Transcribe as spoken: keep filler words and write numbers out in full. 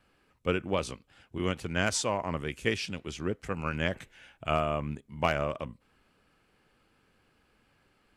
But it wasn't. We went to Nassau on a vacation. It was ripped from her neck um, by a, a